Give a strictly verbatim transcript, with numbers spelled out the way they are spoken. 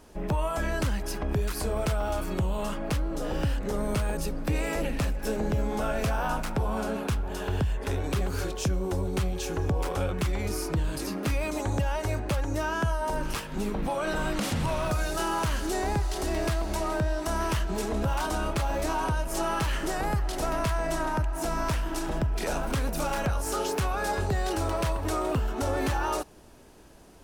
Больно тебе все равно, ну а теперь это не моя боль. И не хочу ничего объяснять, тебе меня не понять. Не больно, не больно, не, не больно. Не надо бояться, не бояться. Я притворялся, что я не люблю, но я